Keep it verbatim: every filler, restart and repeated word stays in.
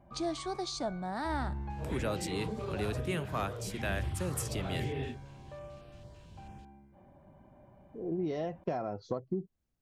这说的什么啊？不着急，我留下电话，期待再次见面。Ele é, cara, só que